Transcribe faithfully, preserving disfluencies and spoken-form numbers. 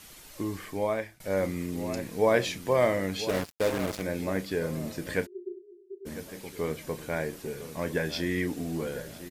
Ouf, ouais. Euh, ouais, ouais je suis pas un, je suis un stade émotionnellement que euh, c'est très, très, très, je suis pas, je suis pas prêt à être euh, engagé ou euh,